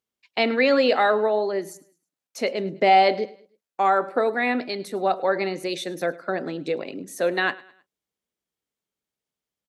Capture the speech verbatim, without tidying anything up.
And really our role is to embed our program into what organizations are currently doing. So not